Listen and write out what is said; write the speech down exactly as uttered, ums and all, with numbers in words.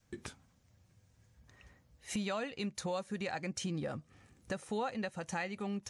Fillol im Tor für die Argentinier. Davor in der Verteidigung